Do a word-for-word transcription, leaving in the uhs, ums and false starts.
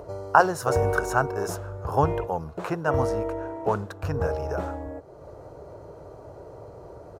Alles, was interessant ist rund um Kindermusik und Kinderlieder.